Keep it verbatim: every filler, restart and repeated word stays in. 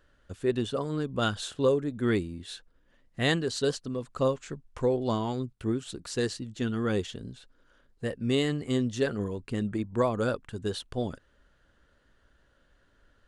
If it is only by slow degrees and a system of culture prolonged through successive generations that men in general can be brought up to this point.